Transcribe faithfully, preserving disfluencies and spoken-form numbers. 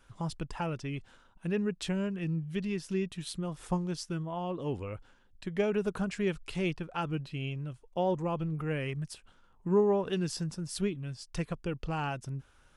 hospitality, and in return invidiously to smell fungus them all over, to go to the country of Kate of Aberdeen, of auld Robin Gray, its rural innocence and sweetness, take up their plaids, and